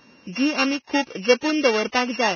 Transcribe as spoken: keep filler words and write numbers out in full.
जी आमी खूब जपून दवरपाक जाय.